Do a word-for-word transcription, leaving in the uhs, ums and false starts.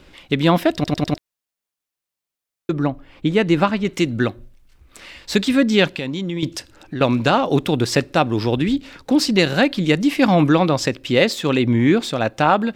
Eh bien en fait, on entend le blanc. Il y a des variétés de blanc. Ce qui veut dire qu'un Inuit lambda, autour de cette table aujourd'hui, considérerait qu'il y a différents blancs dans cette pièce, sur les murs, sur la table,